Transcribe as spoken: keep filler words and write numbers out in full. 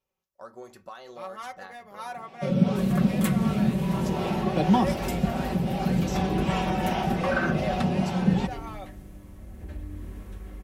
are going to, by and large, back burn.